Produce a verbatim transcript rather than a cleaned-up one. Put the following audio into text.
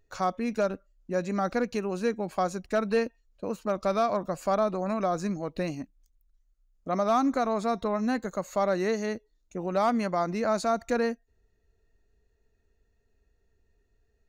खा पी कर या जिमा कर के रोज़े को फासिद कर दे तो उस पर क़ज़ा और कफ़ारा दोनों लाजिम होते हैं। रमज़ान का रोज़ा तोड़ने का कफ़ारा यह है कि ग़ुलाम या बांदी आज़ाद करे,